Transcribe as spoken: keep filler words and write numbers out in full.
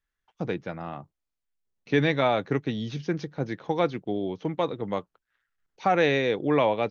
하다 있잖아. 걔네가 그렇게 이십 센티미터까지 커가지고 손바닥 그 막 팔에 올라와가지고